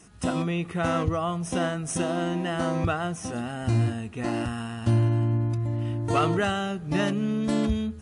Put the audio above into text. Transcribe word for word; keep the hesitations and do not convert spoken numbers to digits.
ถ้ามีข่าวร้องสรรเสริญนามมาสการความรักนั้น